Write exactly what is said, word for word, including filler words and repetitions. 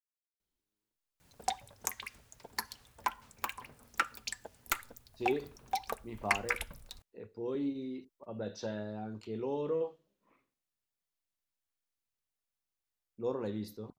Sì, mi pare. E poi, vabbè, c'è anche l'oro. L'oro l'hai visto?